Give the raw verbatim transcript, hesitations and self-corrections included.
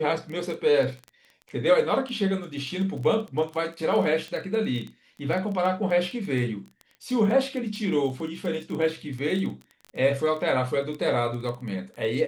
reais pro meu C P F. Entendeu? Aí na hora que chega no destino pro banco, o banco vai tirar o hash daqui dali e vai comparar com o hash que veio. Se o hash que ele tirou foi diferente do hash que veio, é, foi alterado, foi adulterado o documento. Aí